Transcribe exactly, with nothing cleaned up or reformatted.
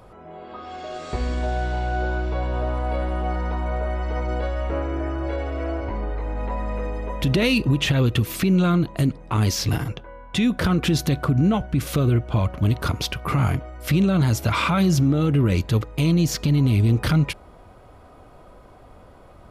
Today we travel to Finland and Iceland, two countries that could not be further apart when it comes to crime. Finland has the highest murder rate of any Scandinavian country.